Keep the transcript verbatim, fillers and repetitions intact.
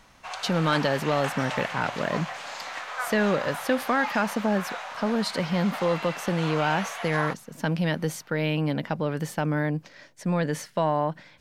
Chimamanda as well as Margaret Atwood. So, so far, Kossoff has published a handful of books in the U S. There, some came out this spring and a couple over the summer and some more this fall.